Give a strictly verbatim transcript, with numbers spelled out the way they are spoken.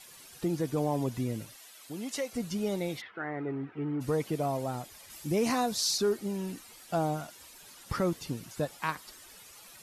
things that go on with D N A. When you take the D N A strand and, and you break it all out, they have certain uh, proteins that act